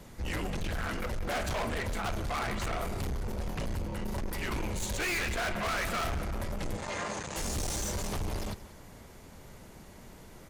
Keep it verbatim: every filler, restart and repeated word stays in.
You can bet on it, Advisor! You'll see it, Advisor!